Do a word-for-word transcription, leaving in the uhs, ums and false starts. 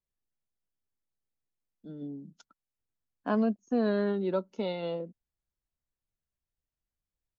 음, 아무튼, 이렇게,